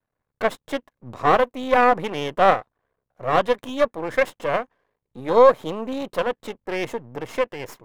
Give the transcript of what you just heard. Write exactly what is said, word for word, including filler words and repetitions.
कश्चित् भारतीयाभिनेता राजकीयपुरुषश्च यो हिन्दीचलच्चित्रेषु दृश्यते स्म।